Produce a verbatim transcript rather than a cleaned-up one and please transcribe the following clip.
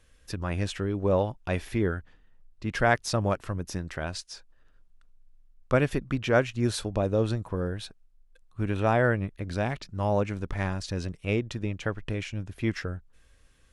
My history will, I fear, detract somewhat from its interests. But if it be judged useful by those inquirers who desire an exact knowledge of the past as an aid to the interpretation of the future,